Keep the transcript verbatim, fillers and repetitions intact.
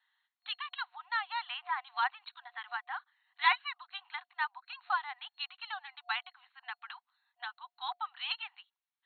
టికెట్లు ఉన్నాయా లేదా అని వాదించుకున్న తర్వాత రైల్వే బుకింగ్ క్లర్క్ నా బుకింగ్ ఫారాన్ని కిటికీలో నుండి బయటకు విసిరినప్పుడు నాకు కోపం రేగింది.